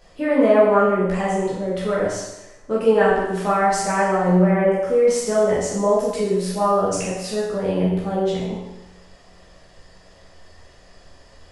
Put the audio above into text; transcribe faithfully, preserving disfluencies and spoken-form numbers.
Here and there wandered a peasant or a tourist, looking up at the far skyline where in the clear stillness a multitude of swallows kept circling and plunging.